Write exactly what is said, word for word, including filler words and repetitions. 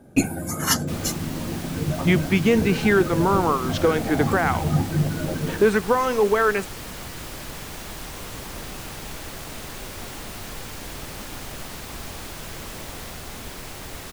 You begin to hear the murmurs going through the crowd. There's a growing awareness